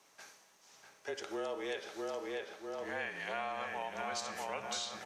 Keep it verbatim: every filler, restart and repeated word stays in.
Patrick, where are we at? Where are we at? Where are we at? Yeah, yeah, I'm on the western front.